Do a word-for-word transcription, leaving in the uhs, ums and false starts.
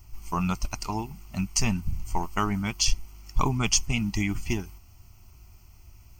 for not at all, and ten for very much, how much pain do you feel?